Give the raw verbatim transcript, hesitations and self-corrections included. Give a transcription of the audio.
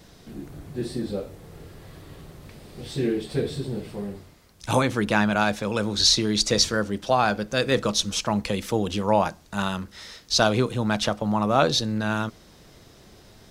This is a, a serious test, isn't it, for him? Oh, every game at A F L level is a serious test for every player, but they, they've got some strong key forwards, you're right. Um, so he'll, he'll match up on one of those, and um,